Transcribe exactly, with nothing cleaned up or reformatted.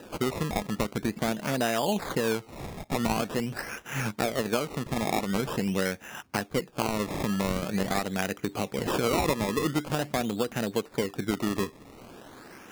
there's some options that could be fun. And I also imagine I've got some kind of automation where I put files somewhere and they automatically publish. So I don't know, it would be kind of fun to what kind of workflow could you do to